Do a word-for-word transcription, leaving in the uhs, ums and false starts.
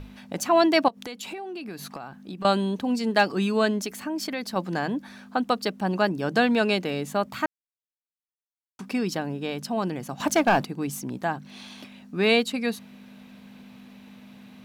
창원대 법대 최용기 교수가 이번 통진당 의원직 상실을 처분한 헌법재판관 여덟 명에 대해서 타 국회의장에게 청원을 해서 화제가 되고 있습니다. 왜 최 교수